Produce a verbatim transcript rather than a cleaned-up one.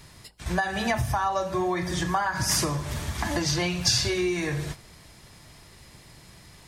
Na minha fala do oito de março, a gente